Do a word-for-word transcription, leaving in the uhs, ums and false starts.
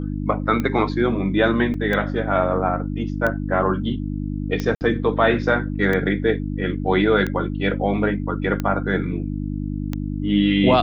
bastante conocido mundialmente gracias a la artista Karol G. Ese acento paisa que derrite el oído de cualquier hombre en cualquier parte del mundo. Y wow.